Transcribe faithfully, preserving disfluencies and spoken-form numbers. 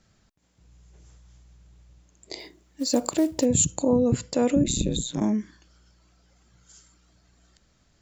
закрытая школа второй сезон